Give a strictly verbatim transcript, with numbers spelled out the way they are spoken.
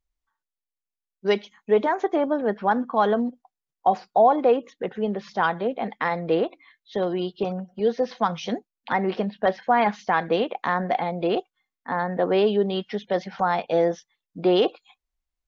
which returns a table with one column of all dates between the start date and end date. So we can use this function and we can specify a start date and the end date. And the way you need to specify is date